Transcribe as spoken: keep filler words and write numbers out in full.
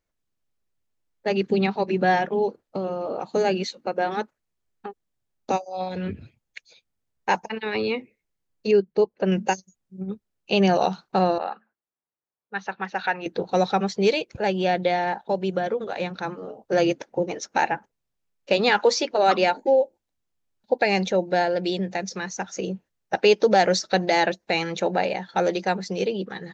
lagi punya hobi baru. Eh, aku lagi suka banget nonton apa namanya YouTube tentang ini loh, eh, masak-masakan gitu. Kalau kamu sendiri lagi ada hobi baru nggak yang kamu lagi tekunin sekarang? Kayaknya aku sih kalau di aku, aku pengen coba lebih intens masak sih. Tapi itu baru sekedar pengen coba ya. Kalau di kamu sendiri gimana?